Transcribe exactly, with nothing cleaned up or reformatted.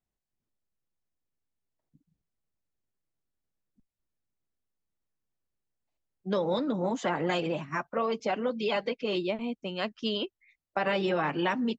No, no, o sea, la idea es aprovechar los días de que ellas estén aquí para llevarlas mitad